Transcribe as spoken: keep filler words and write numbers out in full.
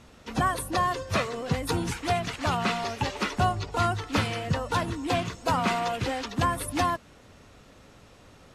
Las na górę znieść nie może, o, o, chmielu, ani nie Boże, las na